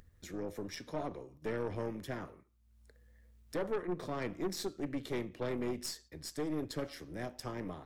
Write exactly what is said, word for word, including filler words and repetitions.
Israel from Chicago, their hometown. Deborah and Klein instantly became playmates and stayed in touch from that time on.